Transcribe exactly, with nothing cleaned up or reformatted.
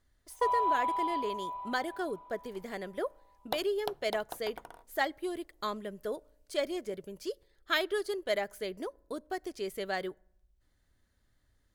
ప్రస్తుతం వాడుకలో లేని మరొక ఉత్పత్తి విధానంలో బేరియం పెరాక్సైడ్ సల్ఫ్యూరిక్ ఆమ్లంతో చర్య జరిపించి హైడ్రోజన్ పెరాక్సైడును ఉత్పత్తి చేసేవారు.